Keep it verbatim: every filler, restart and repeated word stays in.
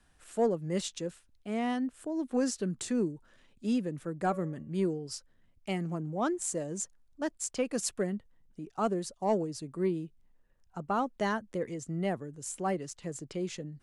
full of mischief and full of wisdom too, even for government mules. And when one says, "Let's take a sprint," the others always agree. About that there is never the slightest hesitation.